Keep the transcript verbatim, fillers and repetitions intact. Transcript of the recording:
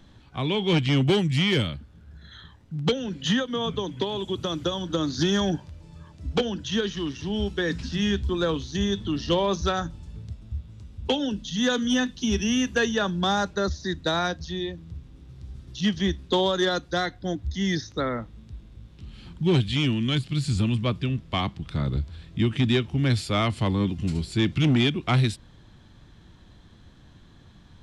Alô, Gordinho, bom dia. Bom dia, meu odontólogo Dandão, Danzinho. Bom dia, Juju, Betito, Leozito, Josa. Bom dia, minha querida e amada cidade de Vitória da Conquista. Gordinho, nós precisamos bater um papo, cara. E eu queria começar falando com você, primeiro, a respeito